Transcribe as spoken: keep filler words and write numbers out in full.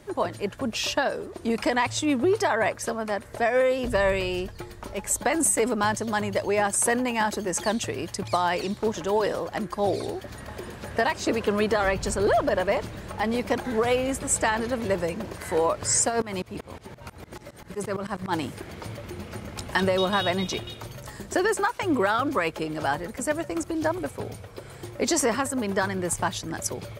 point, it would show you can actually redirect some of that very, very expensive amount of money that we are sending out of this country to buy imported oil and coal, that actually we can redirect just a little bit of it, and you can raise the standard of living for so many people, because they will have money and they will have energy. So there's nothing groundbreaking about it, because everything's been done before. It just it hasn't been done in this fashion, that's all.